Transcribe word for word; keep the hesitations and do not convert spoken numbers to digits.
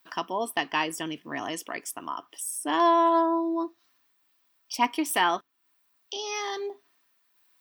couples that guys don't even realize breaks them up. So check yourself and